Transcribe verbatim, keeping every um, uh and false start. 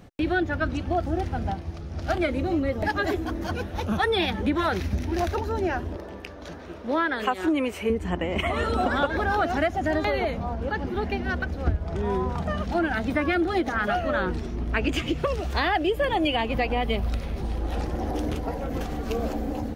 리본 잠깐 뭐 덜했단다. 언니 리본 왜 덜? 언니 리본. 우리가 청순이야. 뭐 하나? 가수님이 제일 잘해. 아 그래 잘했어 잘했어. 네, 어, 딱 그렇게가 딱 좋아요. 음. 오늘 아기자기한 분이 다 안 왔구나. 아기자기한 분. 아 미선 언니가 아기자기하지.